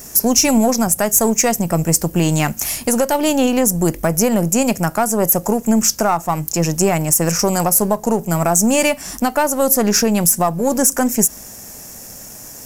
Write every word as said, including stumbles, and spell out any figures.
В случае можно стать соучастником преступления. Изготовление или сбыт поддельных денег наказывается крупным штрафом. Те же деяния, совершенные в особо крупном размере, наказываются лишением свободы с конфискацией.